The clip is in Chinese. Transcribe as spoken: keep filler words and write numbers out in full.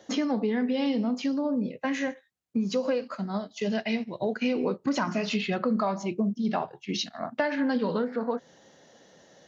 听懂别人，别人也能听懂你，但是你就会可能觉得，哎，我 OK，我不想再去学更高级、更地道的句型了。但是呢，有的时候